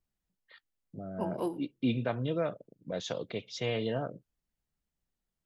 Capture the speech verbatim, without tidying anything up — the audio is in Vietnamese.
Mà ừ, ừ. y- yên tâm nhất á, bà sợ kẹt xe vậy đó.